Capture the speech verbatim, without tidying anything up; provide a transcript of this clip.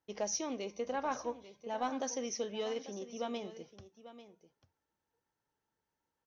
publicación de este trabajo, la banda se disolvió definitivamente.